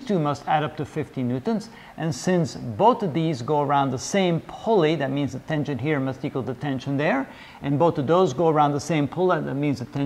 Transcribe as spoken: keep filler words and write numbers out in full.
two must add up to fifty newtons, and since both of these go around the same pulley, that means the tension here must equal the tension there, and both of those go around the same pulley, that means the tension